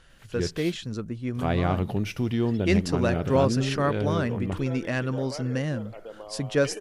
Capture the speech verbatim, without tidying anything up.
Drei Jahre Grundstudium, dann hängt man da dran äh, und macht